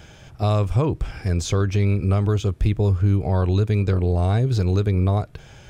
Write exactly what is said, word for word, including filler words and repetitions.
of hope and surging numbers of people who are living their lives and living not